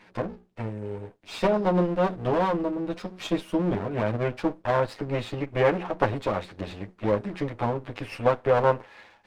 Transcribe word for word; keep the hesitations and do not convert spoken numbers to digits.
Ee, şey anlamında, doğa anlamında çok bir şey sunmuyor. Yani böyle çok ağaçlık, yeşillik bir yer değil. Hatta hiç ağaçlık, yeşillik bir yer değil. Çünkü Pamukkale'deki sulak bir alan